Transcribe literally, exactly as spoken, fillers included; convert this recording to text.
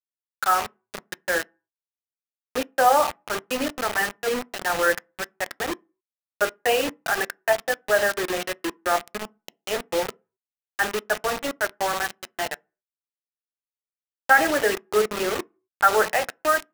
come to the church. We saw continued momentum in our export segment, but faced unexpected weather-related disruptions in imports and disappointing performance in negative. Starting with the good news, our exports